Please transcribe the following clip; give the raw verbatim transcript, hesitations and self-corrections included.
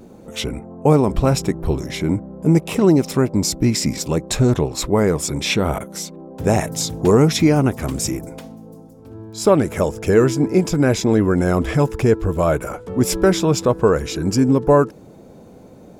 oil and plastic pollution, and the killing of threatened species like turtles, whales, and sharks. That's where Oceana comes in. Sonic Healthcare is an internationally renowned healthcare provider with specialist operations in laboratory